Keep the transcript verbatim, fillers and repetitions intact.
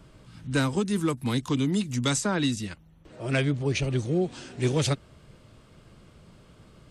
d'un redéveloppement économique du bassin alésien. On a vu pour Richard Ducrot, les grosses